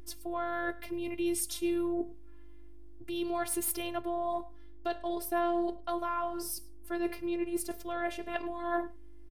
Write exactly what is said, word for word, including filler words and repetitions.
for communities to be more sustainable, but also allows for the communities to flourish a bit more.